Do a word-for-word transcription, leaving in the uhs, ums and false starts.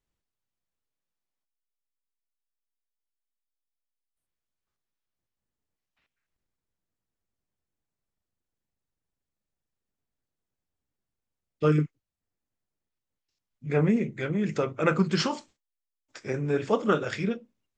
طيب، جميل جميل. طب انا كنت شفت ان الفتره الاخيره